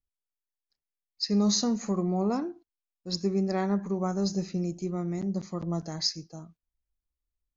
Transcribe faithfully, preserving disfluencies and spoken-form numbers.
Si no se'n formulen, esdevindran aprovades definitivament de forma tàcita.